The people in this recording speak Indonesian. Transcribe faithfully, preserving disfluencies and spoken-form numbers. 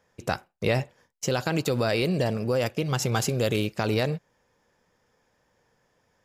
kita ya. Silakan dicobain dan gue yakin masing-masing dari kalian